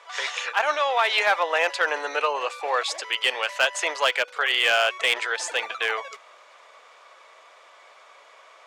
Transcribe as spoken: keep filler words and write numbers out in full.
I don't know why you have a lantern in the middle of the forest to begin with. That seems like a pretty uh, dangerous thing to do.